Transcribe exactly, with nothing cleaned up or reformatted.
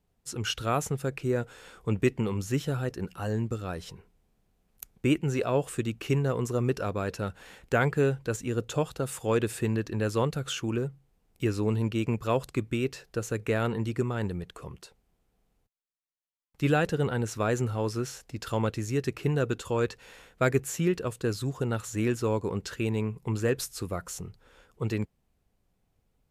im Straßenverkehr und bitten um Sicherheit in allen Bereichen. Beten Sie auch für die Kinder unserer Mitarbeiter. Danke, dass Ihre Tochter Freude findet in der Sonntagsschule. Ihr Sohn hingegen braucht Gebet, dass er gern in die Gemeinde mitkommt. Die Leiterin eines Waisenhauses, die traumatisierte Kinder betreut, war gezielt auf der Suche nach Seelsorge und Training, um selbst zu wachsen und den